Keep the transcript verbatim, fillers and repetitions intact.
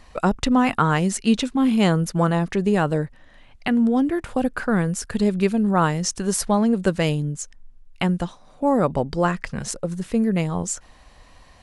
up to my eyes each of my hands one after the other, and wondered what occurrence could have given rise to the swelling of the veins and the horrible blackness of the fingernails.